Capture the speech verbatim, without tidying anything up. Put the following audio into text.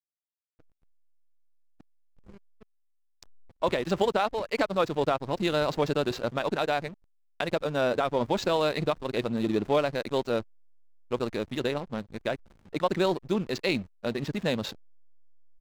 Oké, okay, dit is een volle tafel. Ik heb nog nooit zo'n volle tafel gehad hier uh, als voorzitter, dus uh, voor mij ook een uitdaging. En ik heb een, uh, daarvoor een voorstel uh, in gedachten wat ik even aan jullie wil voorleggen. Ik wil het, uh, ik geloof dat ik uh, vier delen had, maar kijk. Ik, wat ik wil doen is één, uh, de initiatiefnemers